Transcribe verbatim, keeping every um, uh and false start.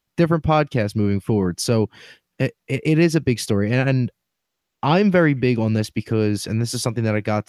different podcasts moving forward. So it, it is a big story. And, and I'm very big on this because, and this is something that I got